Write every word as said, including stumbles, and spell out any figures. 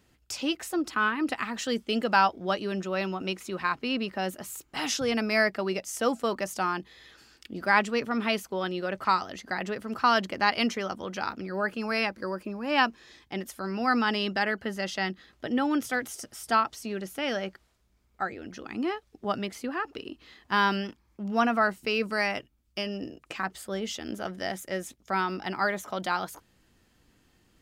take some time to actually think about what you enjoy and what makes you happy, because especially in America, we get so focused on you graduate from high school and you go to college. You graduate from college, get that entry-level job, and you're working your way up, you're working your way up, and it's for more money, better position, but no one starts stops you to say, like, are you enjoying it? What makes you happy? Um, one of our favorite encapsulations of this is from an artist called Dallas